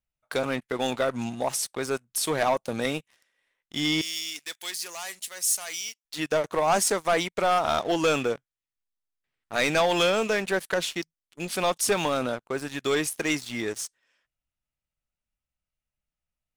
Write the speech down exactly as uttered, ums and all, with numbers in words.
bacana, a gente pegou um lugar, nossa, coisa surreal também. E depois de lá a gente vai sair de, da Croácia, vai ir pra Holanda. Aí na Holanda a gente vai ficar acho que um final de semana, coisa de dois, três dias.